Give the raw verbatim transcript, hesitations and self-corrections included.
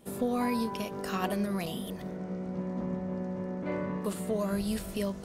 Before you get caught in the rain, before you feel